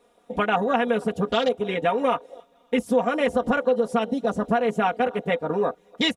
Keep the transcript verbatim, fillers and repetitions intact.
पड़ा हुआ है, मैं उसे छुटाने के लिए जाऊंगा। इस सुहाने सफर को जो शादी का सफर है इसे आकर के तय करूंगा।